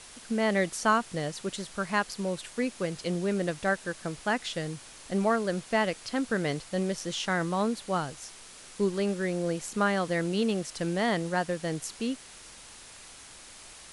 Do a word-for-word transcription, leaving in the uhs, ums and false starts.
Mannered softness, which is perhaps most frequent in women of darker complexion and more lymphatic temperament than Missus Charmant's was, who lingeringly smile their meanings to men rather than speak.